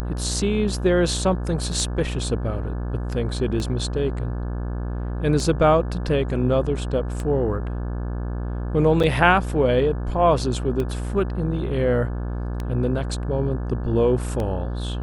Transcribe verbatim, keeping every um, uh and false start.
It sees there is something suspicious about it, but thinks it is mistaken, and is about to take another step forward. When only halfway, it pauses with its foot in the air, and the next moment the blow falls.